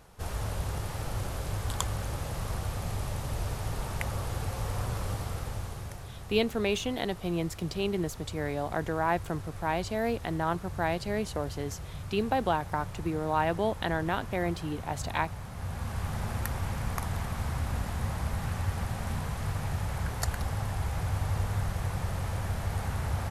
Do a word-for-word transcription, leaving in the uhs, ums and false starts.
The information and opinions contained in this material are derived from proprietary and non-proprietary sources deemed by BlackRock to be reliable and are not guaranteed as to accuracy.